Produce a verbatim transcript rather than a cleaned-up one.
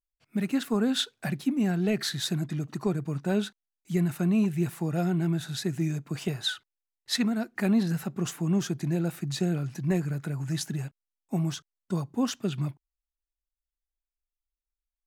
Μερικές φορές αρκεί μια λέξη σε ένα τηλεοπτικό ρεπορτάζ για να φανεί η διαφορά ανάμεσα σε δύο εποχές. Σήμερα κανείς δεν θα προσφωνούσε την Ella Fitzgerald νέγρα τραγουδίστρια, όμως το απόσπασμα